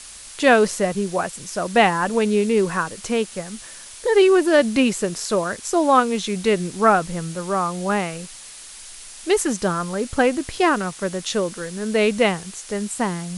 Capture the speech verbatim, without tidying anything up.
Joe said he wasn't so bad when you knew how to take him, that he was a decent sort so long as you didn't rub him the wrong way. Missus Donnelly played the piano for the children, and they danced and sang.